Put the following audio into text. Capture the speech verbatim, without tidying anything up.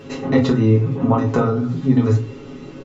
actually monitor university